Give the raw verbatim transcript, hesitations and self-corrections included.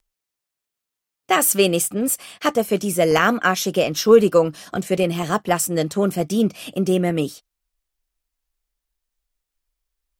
Das wenigstens hat er für diese lahmarschige Entschuldigung und für den herablassenden Ton verdient, indem er mich